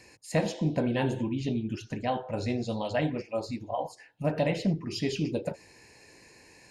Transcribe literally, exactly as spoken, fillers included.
Certs contaminants d'origen industrial presents en les aigües residuals requereixen processos de tractament.